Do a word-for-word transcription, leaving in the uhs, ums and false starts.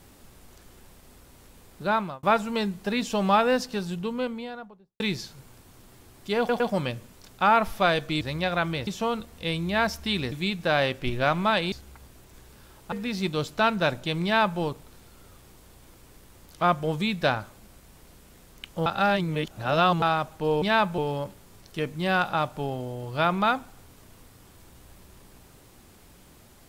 Γάμα. Βάζουμε τρεις ομάδες και ζητούμε μία από τις τρεις. Και έχουμε α επί εννιά γραμμές ίσον εννιά στήλες. Β επί γ. Αν δεις το στάνταρ και μια από, από β. Ο α είναι από μια από και μια από γ.